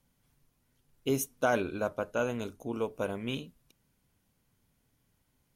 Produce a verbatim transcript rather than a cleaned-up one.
Es tal la patada en el culo para mí